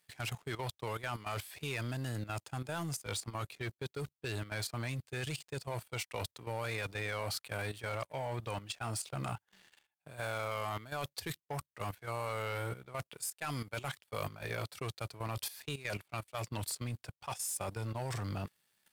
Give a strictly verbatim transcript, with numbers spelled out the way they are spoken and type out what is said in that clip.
kanske sju, åtta år gammal feminina tendenser som har krupit upp i mig som jag inte riktigt har förstått vad är det jag ska göra av de känslorna. Men jag har tryckt bort dem för jag har, det har varit skambelagt för mig. Jag har trott att det var något fel, framförallt något som inte passade normen.